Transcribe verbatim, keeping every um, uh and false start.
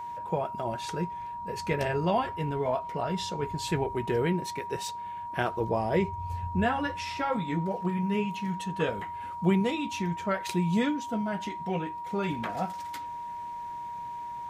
quite nicely. Let's get our light in the right place so we can see what we're doing. Let's get this out the way. Now let's show you what we need you to do. We need you to actually use the Magic Bullet cleaner